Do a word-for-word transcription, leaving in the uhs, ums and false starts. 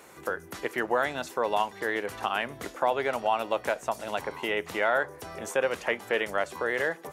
If you're wearing this for a long period of time, you're probably going to want to look at something like a P A P R instead of a tight-fitting respirator.